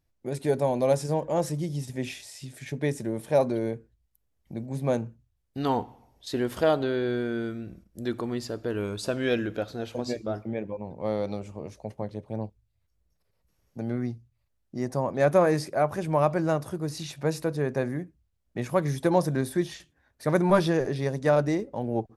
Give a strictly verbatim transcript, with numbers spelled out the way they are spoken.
Parce que, attends, dans la saison un, c'est qui qui s'est fait, ch- s'est fait choper? C'est le frère de, de Guzman. Non, c'est le frère de, de comment il s'appelle? euh, Samuel, le personnage Samuel, oui, principal. Samuel, pardon. Ouais, ouais, non, je, je confonds avec les prénoms. Non, mais oui. Il est temps. Mais attends, est-ce- après, je me rappelle d'un truc aussi, je sais pas si toi tu as vu, mais je crois que justement, c'est le Switch. Parce qu'en fait, moi, j'ai j'ai regardé, en gros.